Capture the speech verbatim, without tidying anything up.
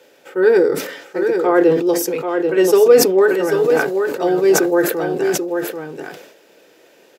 prove like the card and lost me, but there's always a work around that. Always a work around that. Always a work around that.